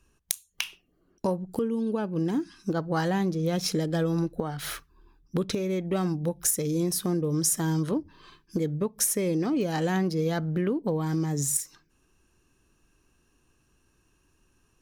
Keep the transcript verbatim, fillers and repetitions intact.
Obukulungwa buna nga bwa langi eya kiragala omukwafu buteereddwa mu bokisi ey'ensonda omusanvu ng'ebbokisi eno ya langi eya bbulu ow'amazzi.